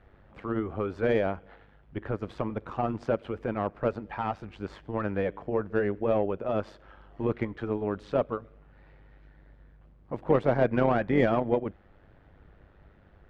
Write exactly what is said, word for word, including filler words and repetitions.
through Hosea, because of some of the concepts within our present passage this morning. They accord very well with us looking to the Lord's Supper. Of course, I had no idea what would